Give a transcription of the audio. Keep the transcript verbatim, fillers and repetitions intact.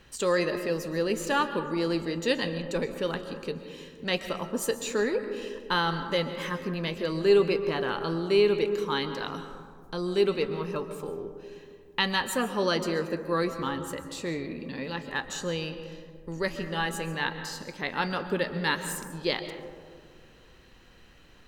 story that feels really stark or really rigid and you don't feel like you can make the opposite true, um, then how can you make it a little bit better, a little bit kinder, a little bit more helpful? And that's that whole idea of the growth mindset too, you know, like actually recognizing that, okay, I'm not good at maths yet.